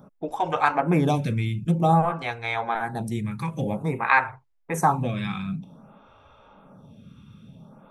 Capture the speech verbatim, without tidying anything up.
cũng không được ăn bánh mì đâu, tại vì lúc đó nhà nghèo mà làm gì mà có ổ bánh mì mà ăn. Cái xong rồi à,